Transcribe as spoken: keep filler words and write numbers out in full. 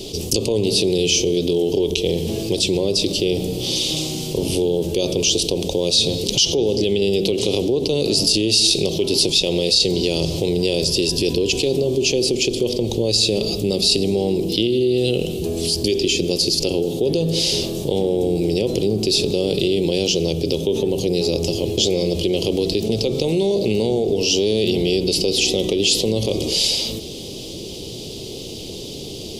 Дополнительно еще веду уроки математики в пятом-шестом классе. Школа для меня не только работа, здесь находится вся моя семья. У меня здесь две дочки, одна обучается в четвертом классе, одна в седьмом. И с две тысячи двадцать второго года у меня принята сюда и моя жена педагогом-организатором. Жена, например, работает не так давно, но уже имеет достаточное количество наград.